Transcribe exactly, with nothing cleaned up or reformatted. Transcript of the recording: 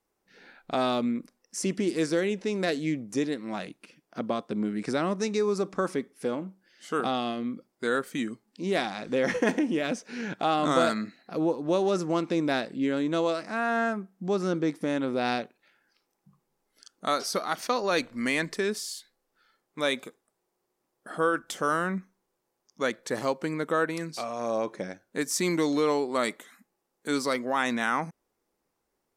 Um, C P, is there anything that you didn't like about the movie? Because I don't think it was a perfect film. Sure. Um, there are a few. Yeah, there. yes. Um, um, but w- what was one thing that, you know, you know what, I wasn't a big fan of that. Uh, so I felt like Mantis, like her turn, like to helping the Guardians. Oh, okay. It seemed a little like, it was like, why now?